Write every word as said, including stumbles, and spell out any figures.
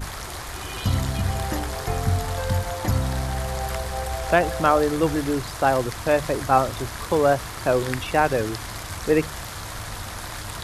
Thanks Marilyn, lovely blue style, the perfect balance of colour, tone and shadows. With a